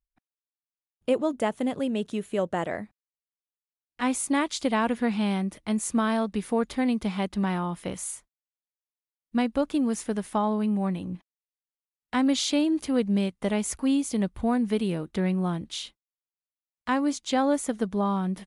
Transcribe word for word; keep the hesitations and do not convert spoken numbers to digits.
It will definitely make you feel better. I snatched it out of her hand and smiled before turning to head to my office. My booking was for the following morning. I'm ashamed to admit that I squeezed in a porn video during lunch. I was jealous of the blonde,